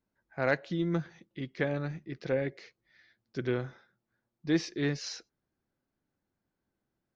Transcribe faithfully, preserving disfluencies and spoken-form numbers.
Harakim iken itrek to the this is